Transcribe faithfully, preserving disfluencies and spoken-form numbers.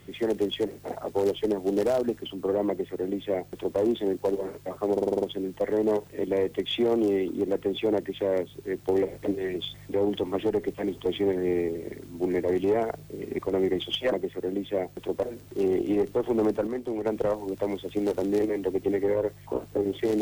atención, atención a poblaciones vulnerables, que es un programa que se realiza en nuestro país, en el cual bueno, trabajamos en el terreno en la detección y, y en la atención a aquellas eh, poblaciones de adultos mayores que están en situaciones de vulnerabilidad eh, económica y social, que se realiza en nuestro país. Eh, y después, fundamentalmente, un gran trabajo que estamos haciendo también en lo que tiene que ver con la prevención